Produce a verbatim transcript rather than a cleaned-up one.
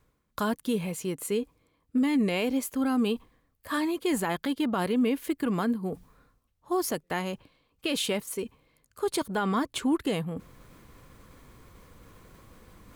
قاد کی حیثیت سے، میں نئے ریستوراں میں کھانے کے ذائقے کے بارے میں فکر مند ہوں۔ ہو سکتا ہے کہ شیف سے کچھ اقدامات چھوٹ گئے ہوں۔